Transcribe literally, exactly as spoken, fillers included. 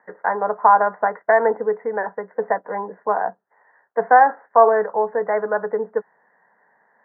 which I'm not a part of, so I experimented with two methods for centering the slur. The first followed also David Levithan's